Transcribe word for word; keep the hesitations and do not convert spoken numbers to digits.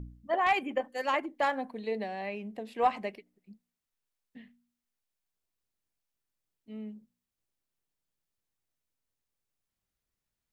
ده العادي، ده بتاع- العادي بتاعنا كلنا يعني، انت مش لوحدك يعني. امم.